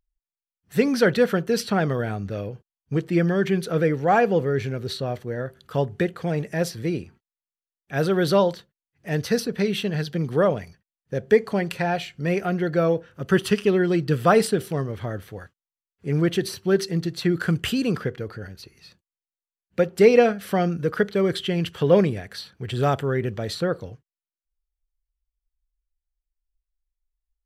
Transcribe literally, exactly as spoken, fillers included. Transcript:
Things are different this time around, though, with the emergence of a rival version of the software called Bitcoin S V. As a result, anticipation has been growing that Bitcoin Cash may undergo a particularly divisive form of hard fork, in which it splits into two competing cryptocurrencies. But data from the crypto exchange Poloniex, which is operated by Circle,